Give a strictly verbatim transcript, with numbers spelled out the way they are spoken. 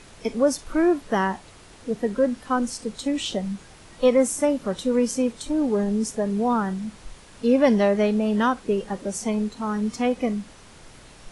It was proved that, with a good constitution, it is safer to receive two wounds than one, even though they may not be at the same time taken.